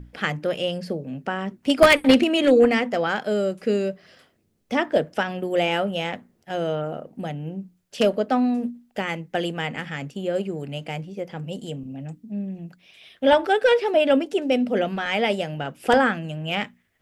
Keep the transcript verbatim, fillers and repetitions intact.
ผ่านตัวเองสูงป่ะพี่ก็อันนี้พี่ไม่รู้นะ แต่ว่าเออคือถ้าเกิดฟังดูแล้วเงี้ยเออเหมือนเชลก็ต้องการปริมาณอาหารที่เยอะอยู่ในการที่จะทำให้อิ่มอะเนาะอืมเราก็ก็ทำไมเราไม่กินเป็นผลไม้ล่ะอย่างแบบฝรั่งอย่างเงี้ย